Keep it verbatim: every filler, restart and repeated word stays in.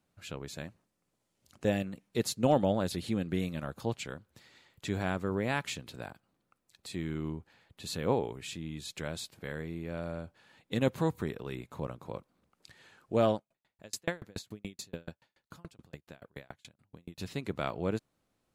shall we say, then it's normal as a human being in our culture to have a reaction to that, to to say, oh, she's dressed very uh, inappropriately, quote unquote. Well, as therapists, we need to contemplate that reaction. We need to think about what is